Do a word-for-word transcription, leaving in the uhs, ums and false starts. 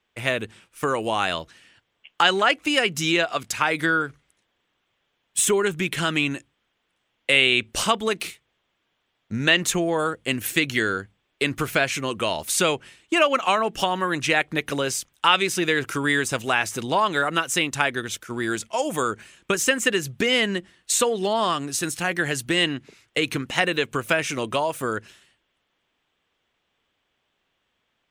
head for a while. I like the idea of Tiger sort of becoming a public mentor and figure in professional golf. So, you know, when Arnold Palmer and Jack Nicklaus, obviously their careers have lasted longer. I'm not saying Tiger's career is over, but since it has been so long since Tiger has been a competitive professional golfer,